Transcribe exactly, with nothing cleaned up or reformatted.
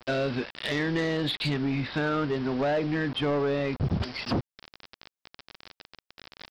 of Ernest can be found in the Wagner-Jauregg collection.